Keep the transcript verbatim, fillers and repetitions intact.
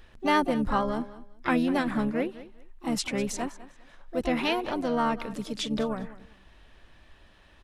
"Now then, Paula, are you not hungry?" asked Teresa, with her hand on the lock of the kitchen door.